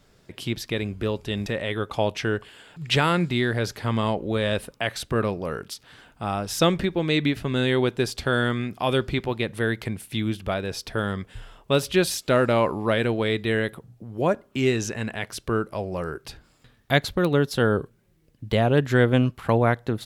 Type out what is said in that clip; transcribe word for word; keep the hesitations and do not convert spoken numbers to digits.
It keeps getting built into agriculture. John Deere has come out with expert alerts. Uh, some people may be familiar with this term. Other people get very confused by this term. Let's just start out right away, Derek. What is an expert alert? Expert alerts are data-driven, proactive